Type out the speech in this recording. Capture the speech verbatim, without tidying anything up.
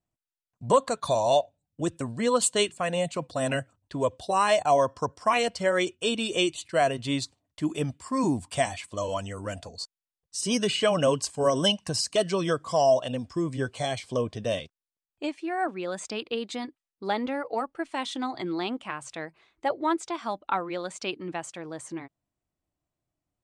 Book a call with the Real Estate Financial Planner to apply our proprietary eighty-eight strategies to improve cash flow on your rentals. See the show notes for a link to schedule your call and improve your cash flow today. If you're a real estate agent, lender, or professional in Lancaster that wants to help our real estate investor listener,